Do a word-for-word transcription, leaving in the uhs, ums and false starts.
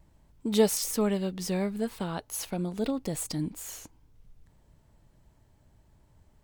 Just sort of observe the thoughts from a little distance.